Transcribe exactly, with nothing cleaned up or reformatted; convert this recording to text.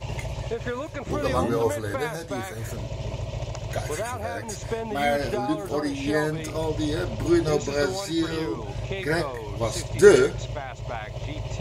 If you're looking for the ultimate fastback, without having to spend the huge dollars on Shelby, al die Bruno Brazil was de